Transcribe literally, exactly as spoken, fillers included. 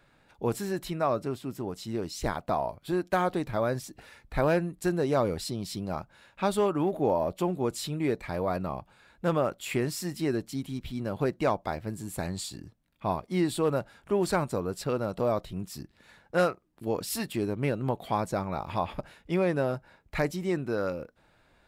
我这次听到这个数字，我其实有吓到，就是大家对台湾是台湾真的要有信心啊。他说，如果中国侵略台湾哦，那么全世界的 G D P 呢会掉百分之三十。好，意思说呢，路上走的车呢都要停止。那我是觉得没有那么夸张啦，哈，因为呢，台积电的